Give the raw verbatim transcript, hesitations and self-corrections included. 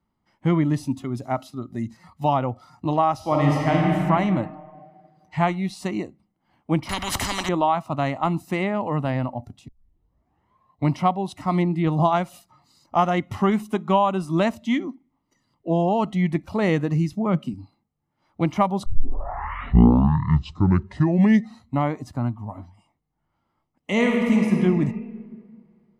Who we listen to is absolutely vital. And the last one is how you frame it, how you see it. When troubles come into your life, are they unfair or are they an opportunity? When troubles come into your life, are they proof that God has left you, or do you declare that He's working? When troubles come, it's going to kill me. No, it's going to grow me. Everything's to do with